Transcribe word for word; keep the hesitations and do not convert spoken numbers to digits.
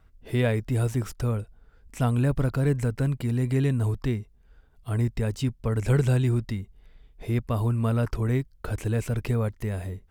हे ऐतिहासिक स्थळ चांगल्या प्रकारे जतन केले गेले नव्हते आणि त्याची पडझड झाली होती हे पाहून मला थोडे खचल्यासारखे वाटते आहे.